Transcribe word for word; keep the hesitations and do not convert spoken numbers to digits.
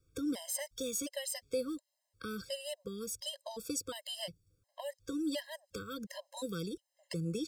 तुम ऐसा कैसे कर सकते हो? आखिर ये बॉस की ऑफिस पार्टी है और तुम यहाँ दाग धब्बों वाली गंदी